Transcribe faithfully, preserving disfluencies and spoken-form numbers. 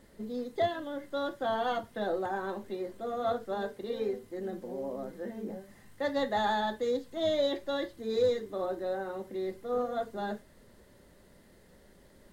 Дитя, что соптала, Христос воскресен, Божия. Когда ты спишь, то спи с Богом, Христос воскресен.